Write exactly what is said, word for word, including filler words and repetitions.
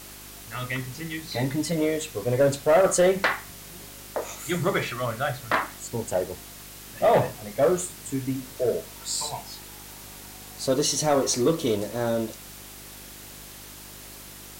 Now game continues. Game continues. We're going to go into priority. You're rubbish at rolling dice, man. Small table. Oh, and it goes to the orcs. Oh. So this is how it's looking, and